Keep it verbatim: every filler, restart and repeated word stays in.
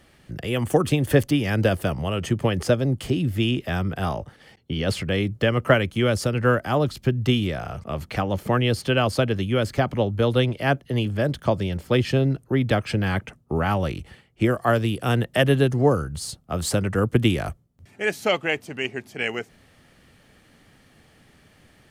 A M fourteen fifty and F M one oh two point seven K V M L. Yesterday, Democratic U S Senator Alex Padilla of California stood outside of the U S Capitol building at an event called the Inflation Reduction Act Rally. Here are the unedited words of Senator Padilla. It is so great to be here today with